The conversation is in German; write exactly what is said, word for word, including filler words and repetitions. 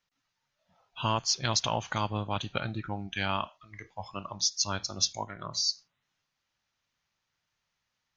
Harts erste Aufgabe war die Beendigung der angebrochenen Amtszeit seines Vorgängers.